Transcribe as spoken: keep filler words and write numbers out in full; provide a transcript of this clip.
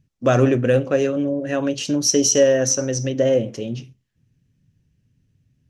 Barulho branco, aí eu não, realmente não sei se é essa mesma ideia, entende?